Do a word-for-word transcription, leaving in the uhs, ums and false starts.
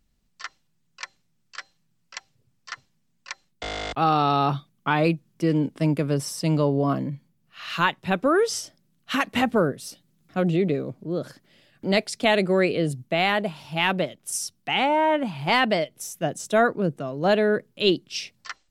Uh, I didn't think of a single one. Hot peppers? Hot peppers. How'd you do? Ugh. Next category is bad habits. Bad habits that start with the letter H.